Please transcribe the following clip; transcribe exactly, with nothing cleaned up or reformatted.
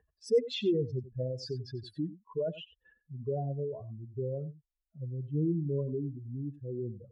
Six years had passed since his feet crushed the gravel on the dawn of a June morning beneath her window.